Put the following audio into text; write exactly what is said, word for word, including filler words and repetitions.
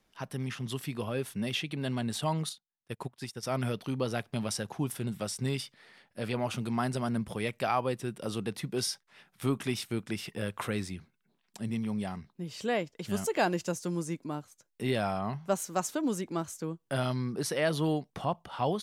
hat er mir schon so viel geholfen. Ne? Ich schicke ihm dann meine Songs, der guckt sich das an, hört drüber, sagt mir, was er cool findet, was nicht. Äh, wir haben auch schon gemeinsam an einem Projekt gearbeitet. Also der Typ ist wirklich, wirklich äh, crazy in den jungen Jahren. Nicht schlecht. Ich ja. wusste gar nicht, dass du Musik machst. Ja. Was, was für Musik machst du? Ähm, ist eher so Pop, House.